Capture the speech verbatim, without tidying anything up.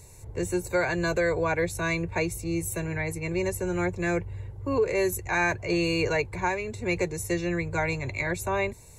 This is for another water sign, Pisces, Sun, Moon, Rising, and Venus in the North Node, who is at a, like, having to make a decision regarding an air sign.